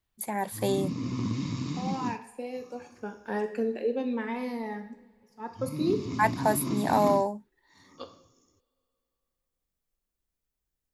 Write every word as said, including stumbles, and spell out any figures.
انت عارفاه؟ اه عارفاه تحفة. آه، كان تقريبا معاه سعاد حسني. سعاد حسني، اه.